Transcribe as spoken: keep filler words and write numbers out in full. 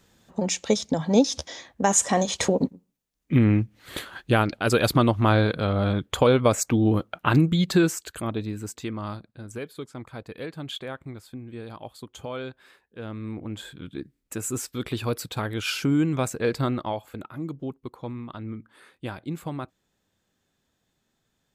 und spricht noch nicht. Was kann ich tun? Mhm. Ja, also erstmal nochmal äh, toll, was du anbietest, gerade dieses Thema äh, Selbstwirksamkeit der Eltern stärken, das finden wir ja auch so toll ähm, und das ist wirklich heutzutage schön, was Eltern auch für ein Angebot bekommen an ja, Informationen